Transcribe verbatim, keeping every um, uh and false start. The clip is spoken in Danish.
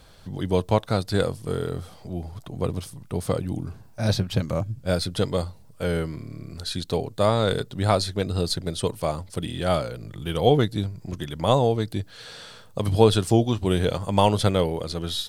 I vores podcast her, øh, uh, var det, det var før jul. Ja, september. Ja, september øh, sidste år. Der, vi har et segment, der hedder segment sund far, fordi jeg er lidt overvægtig, måske lidt meget overvægtig, og vi prøver at sætte fokus på det her. Og Magnus, han er jo, altså hvis